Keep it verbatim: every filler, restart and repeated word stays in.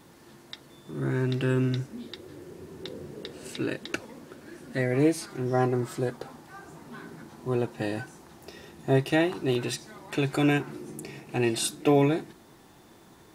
Random flip. There it is, and random flip will appear. Okay, then you just click on it and install it.